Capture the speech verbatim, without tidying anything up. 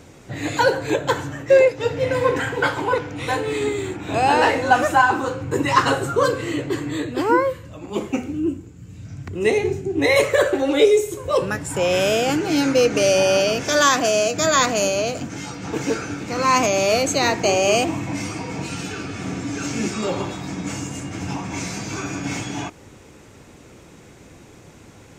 Kinukutan ako. Alain lang sabot. Hindi asun. Ne, ne, bumiso. Maxine, ano yung bebe? Kalahe, kalahe. Kalahe, si ate.